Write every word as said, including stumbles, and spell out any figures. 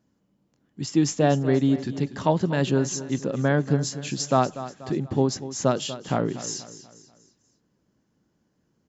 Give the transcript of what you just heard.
We still stand ready to take countermeasures if the Americans should start to impose such tariffs.